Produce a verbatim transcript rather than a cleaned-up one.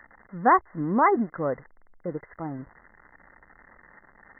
"That's mighty good!" it exclaimed.